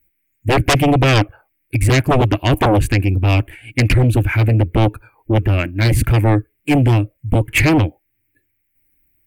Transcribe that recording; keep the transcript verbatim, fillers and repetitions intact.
They're thinking about exactly what the author was thinking about in terms of having the book with a nice cover in the book channel.